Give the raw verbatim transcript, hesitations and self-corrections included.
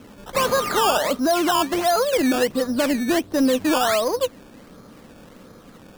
But of course, those aren't the only motives that exist in this world.